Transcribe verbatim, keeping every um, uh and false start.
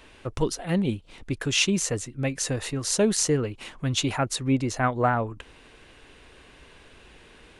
but puts any because she says it makes her feel so silly when she had to read it out loud.